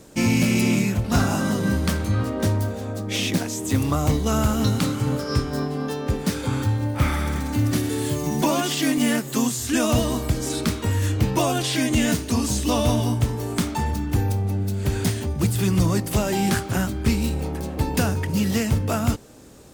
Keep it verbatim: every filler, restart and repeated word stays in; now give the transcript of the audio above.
Ирма, счастья мало, больше нету слез, больше нету слов. Быть виной твоих обид так нелепо.